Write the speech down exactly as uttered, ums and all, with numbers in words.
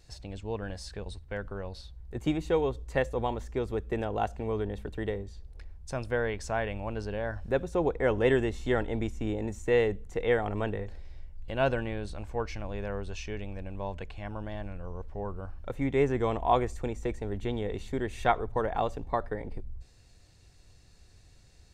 Testing his wilderness skills with Bear Grylls. The T V show will test Obama's skills within the Alaskan wilderness for three days. Sounds very exciting. When does it air? The episode will air later this year on N B C, and it's said to air on a Monday. In other news, unfortunately, there was a shooting that involved a cameraman and a reporter. A few days ago, on August twenty-sixth in Virginia, a shooter shot reporter Allison Parker and